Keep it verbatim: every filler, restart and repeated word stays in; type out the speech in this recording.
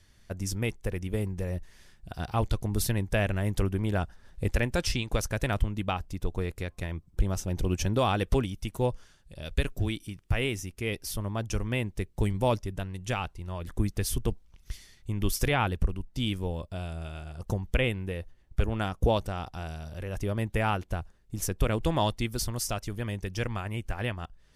di smettere di vendere uh, auto a combustione interna entro il duemilatrentacinque ha scatenato un dibattito che, che, che prima stava introducendo Ale, politico, eh, per cui i paesi che sono maggiormente coinvolti e danneggiati, no, il cui tessuto industriale, produttivo eh, comprende per una quota eh, relativamente alta il settore automotive, sono stati ovviamente Germania e Italia, ma